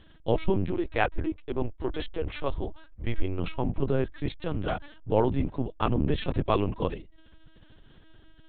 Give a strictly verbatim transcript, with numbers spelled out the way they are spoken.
অসম জুড়ে ক্যাথলিক এবং প্রোটেস্ট্যান্ট সহ বিভিন্ন সম্প্রদায়ের খ্রিস্টানরা বড়দিন খুব আনন্দের সাথে পালন করে।